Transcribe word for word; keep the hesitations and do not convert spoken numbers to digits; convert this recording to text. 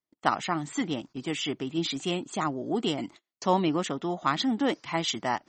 早上四点，也就是北京时间下午五点，从美国首都华盛顿开始的